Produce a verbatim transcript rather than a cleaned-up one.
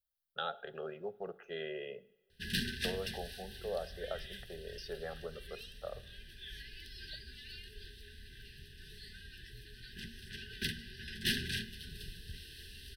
Nada, te lo digo porque todo en conjunto hace, hace que se vean buenos resultados.